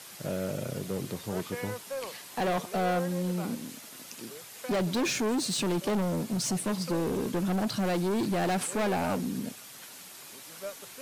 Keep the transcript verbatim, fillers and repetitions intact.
euh, dans, dans son recrutement? Alors, euh, il y a deux choses sur lesquelles on, on s'efforce de, de vraiment travailler. Il y a à la fois la...